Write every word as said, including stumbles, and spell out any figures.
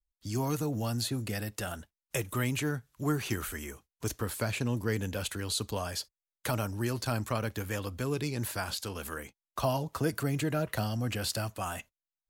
You're the ones who get it done. At Grainger, we're here for you with professional-grade industrial supplies. Count on real-time product availability and fast delivery. Call, click Grainger dot com, or just stop by.